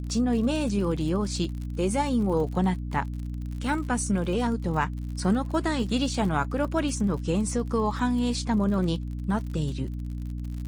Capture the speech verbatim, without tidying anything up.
地のイメージを利用し、デザインを行った。キャンパスのレイアウトは、その古代ギリシャのアクロポリスの原則を反映したものになっている。